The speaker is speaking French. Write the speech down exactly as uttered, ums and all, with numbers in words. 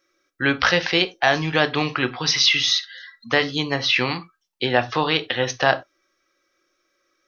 Le préfet annula donc le processus d'aliénation et la forêt resta